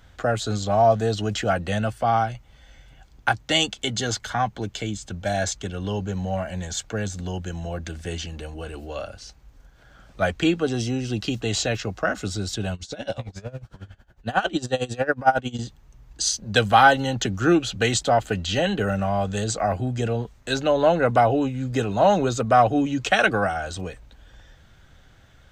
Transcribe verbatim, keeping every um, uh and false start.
preferences, all this, what you identify, I think it just complicates the basket a little bit more and it spreads a little bit more division than what it was. Like, people just usually keep their sexual preferences to themselves. Exactly. Now these days, everybody's dividing into groups based off of gender and all this, or who get a, it's no longer about who you get along with, it's about who you categorize with.